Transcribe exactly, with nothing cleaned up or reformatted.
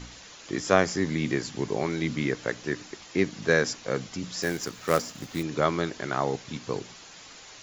Decisive leaders would only be effective if there's a deep sense of trust between government and our people.